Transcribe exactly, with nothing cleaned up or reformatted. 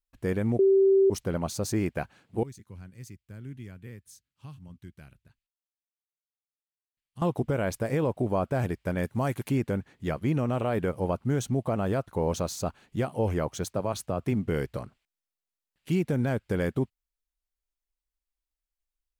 Teidän mukustelemassa siitä, voisiko hän esittää Lydia Deetz-hahmon tytärtä. Alkuperäistä elokuvaa tähdittäneet Mike Keaton ja Winona Ryder ovat myös mukana jatko-osassa ja ohjauksesta vastaa Tim Burton. Keaton näyttelee tut-